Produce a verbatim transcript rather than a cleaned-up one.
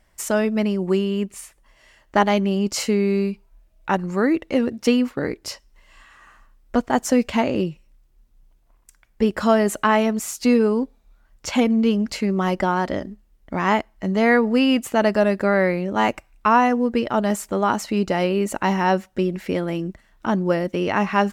so many weeds that I need to unroot, de-root. But that's okay, because I am still tending to my garden, right? And there are weeds that are going to grow. Like, I will be honest, the last few days I have been feeling unworthy. I have